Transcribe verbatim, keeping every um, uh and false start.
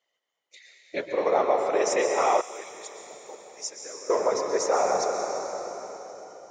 El programa ofrece a abuelos como cómplices de bromas pesadas.